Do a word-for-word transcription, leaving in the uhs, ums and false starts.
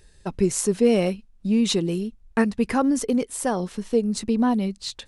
up is severe, usually, and becomes in itself a thing to be managed.